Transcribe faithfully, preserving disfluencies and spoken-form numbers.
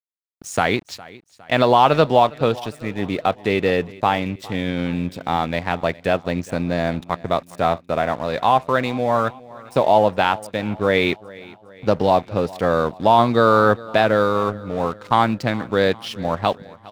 site. And a lot of the blog posts just needed to be updated, fine-tuned. Um, they had like dead links in them, talked about stuff that I don't really offer anymore. So all of that's been great. The blog posts are longer, better, more content-rich, more help,